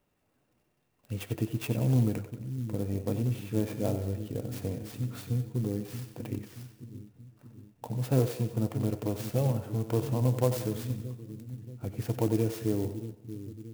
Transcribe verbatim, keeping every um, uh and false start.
A gente vai ter que tirar um número. Por exemplo, a gente tiver esses dados aqui, ó, cinco, cinco, dois, três. Como saiu cinco na primeira posição, a segunda posição não pode ser o cinco. Aqui só poderia ser o